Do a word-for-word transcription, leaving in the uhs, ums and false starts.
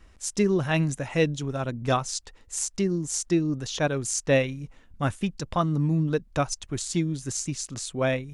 Still hangs the hedge without a gust, still, still the shadows stay. My feet upon the moonlit dust pursues the ceaseless way.